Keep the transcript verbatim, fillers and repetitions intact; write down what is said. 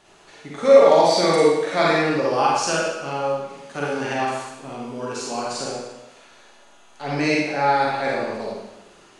You could also cut in the lock set, uh, cut in the half uh, mortise lock set. I may add, I don't know,